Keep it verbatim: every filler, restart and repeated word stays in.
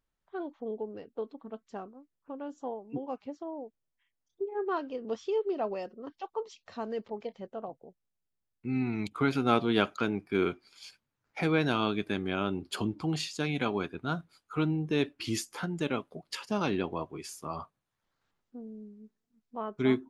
참 궁금해. 너도 그렇지 않아? 그래서 뭔가 계속 시음하기, 뭐 시음이라고 해야 되나? 조금씩 간을 보게 되더라고. 음, 그래서 나도 약간 그 해외 나가게 되면 전통 시장이라고 해야 되나? 그런데 비슷한 데를 꼭 찾아가려고 하고 있어. 음, 맞아. 그리고